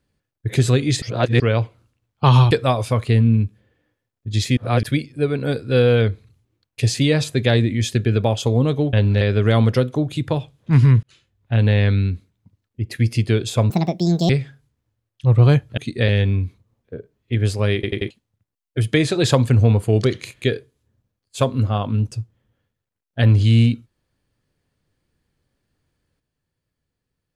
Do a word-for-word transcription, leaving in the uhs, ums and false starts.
Because like you said, Israel, uh-huh. get that fucking, did you see that tweet that went out, the Casillas, the guy that used to be the Barcelona goal and uh, the Real Madrid goalkeeper, mm-hmm. and um, he tweeted out something about being gay. Oh really? And he was like, it was basically something homophobic, get, something happened, and he